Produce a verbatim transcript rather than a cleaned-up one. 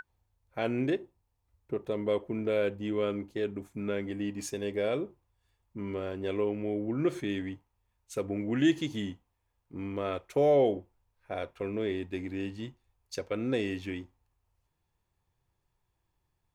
hande to Tambacounda diwan keddo funnaange leydi Sénégal ma nyalomo wulno feewi sabu nguliki ma tow ha tolno e degreji capanna e joyi